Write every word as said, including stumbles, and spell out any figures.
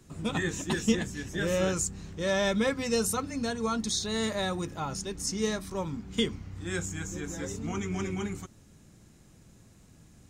Yes, yes, yes, yes, yes. Yes. Yeah, maybe there's something that you want to share uh, with us. Let's hear from him. Yes, yes, yes, yes. Morning, morning, morning.